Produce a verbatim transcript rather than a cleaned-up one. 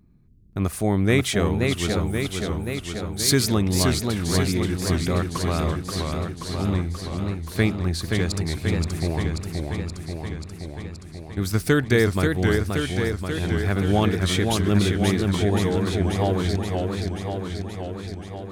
And the form they chose was a sizzling light radiated through dark clouds, only faintly suggesting a human form. It was the third day of my voyage, and having wandered the ship's limited maze of corridors and hallways,